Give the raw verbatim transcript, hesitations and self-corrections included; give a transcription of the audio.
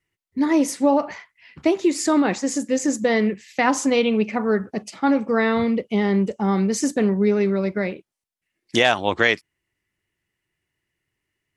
Nice. Well, thank you so much. This is this has been fascinating. We covered a ton of ground, and um, this has been really, really great. Yeah, well, great.